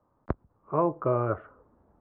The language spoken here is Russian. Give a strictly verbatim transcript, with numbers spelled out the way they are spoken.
алкаш